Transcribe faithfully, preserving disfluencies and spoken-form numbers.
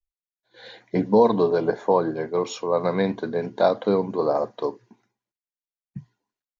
Il bordo delle foglie è grossolanamente dentato e ondulato.